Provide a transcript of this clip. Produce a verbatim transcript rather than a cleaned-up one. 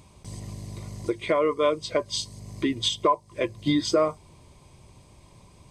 The caravans had been stopped at Giza